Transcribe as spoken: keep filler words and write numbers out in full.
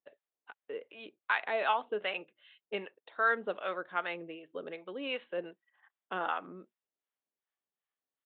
Uh, e I I also think in terms of overcoming these limiting beliefs and, um